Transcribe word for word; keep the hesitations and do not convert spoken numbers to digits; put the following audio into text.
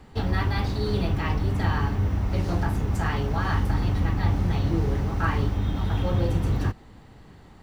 อำนาจหน้าที่ในการที่จะเป็นคนตัดสินใจว่าจะให้พนักงานคนไหนอยู่หรือว่าไปต้องขอโทษด้วยจริงๆค่ะ